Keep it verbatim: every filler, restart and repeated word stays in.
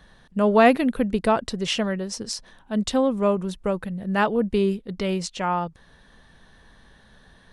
No wagon could be got to the Shimerdas until a road was broken, and that would be a day's job.